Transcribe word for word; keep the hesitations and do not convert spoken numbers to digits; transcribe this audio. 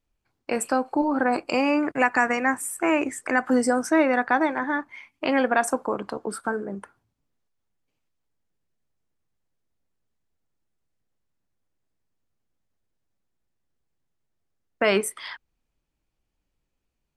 Esto ocurre en la cadena seis, en la posición seis de la cadena, ajá, en el brazo corto, usualmente. Seis.